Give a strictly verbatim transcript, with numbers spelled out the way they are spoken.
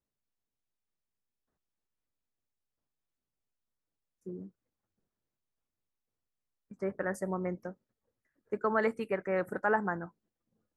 Sí, estoy esperando ese momento. Estoy como el sticker que frota las manos.